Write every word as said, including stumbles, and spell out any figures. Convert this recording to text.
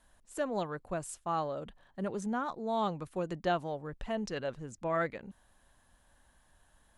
Similar requests followed, and it was not long before the devil repented of his bargain.